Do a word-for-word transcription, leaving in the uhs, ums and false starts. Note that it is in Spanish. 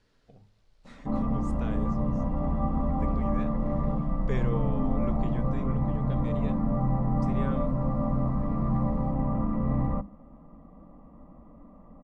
Oh, ¿cómo está eso? No tengo idea. Pero lo que yo te digo, lo que yo cambiaría sería